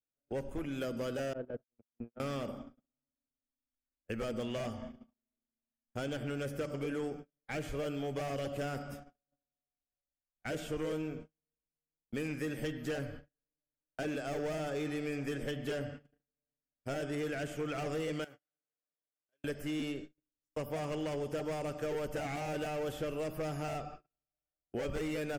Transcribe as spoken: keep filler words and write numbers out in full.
وكل ضلالة في النار. عباد الله، ها نحن نستقبل عشرا مباركات، عشر من ذي الحجة، الأوائل من ذي الحجة، هذه العشر العظيمة التي اصطفاها الله تبارك وتعالى وشرفها وبين